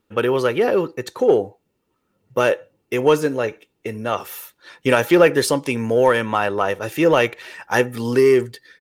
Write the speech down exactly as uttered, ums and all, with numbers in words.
but it was like, yeah, it was, it's cool, but it wasn't like enough. You know, I feel like there's something more in my life. I feel like I've lived